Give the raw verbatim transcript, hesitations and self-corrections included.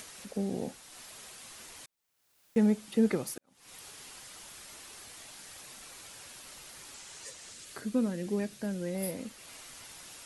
고 재밌, 재밌게 봤어요. 그건 아니고 약간 왜